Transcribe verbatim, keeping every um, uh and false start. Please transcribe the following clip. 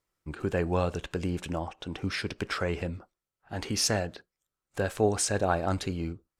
who they were that believed not, and who should betray him. And he said, Therefore said I unto you,